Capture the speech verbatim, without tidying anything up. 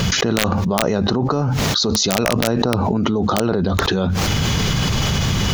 Schriftsteller war er Drucker, Sozialarbeiter und Lokalredakteur.